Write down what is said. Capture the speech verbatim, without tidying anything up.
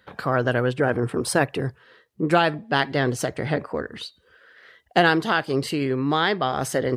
car that I was driving from Sector and drive back down to Sector headquarters. And I'm talking to my boss at